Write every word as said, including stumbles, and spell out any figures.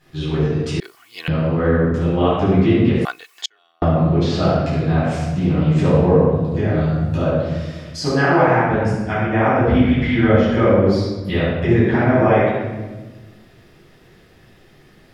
is with it too, you know, where the lot that we didn't get funded, um, which sucked, and that's, you know, you feel horrible. Yeah. But so now what happens? I mean, now the P P P rush goes. Yeah. Is it kind of like